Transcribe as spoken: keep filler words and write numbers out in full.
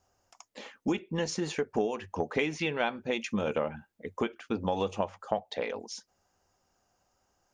Witnesses report a Caucasian rampage murderer equipped with Molotov cocktails.